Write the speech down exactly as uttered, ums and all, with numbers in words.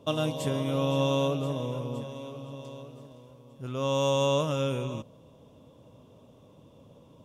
like Chayolo, hello.